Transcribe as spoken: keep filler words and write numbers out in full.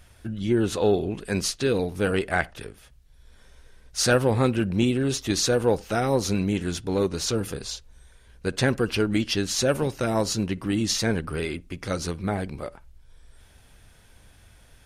years old and still very active. Several hundred meters to several thousand meters below the surface, the temperature reaches several thousand degrees centigrade because of magma.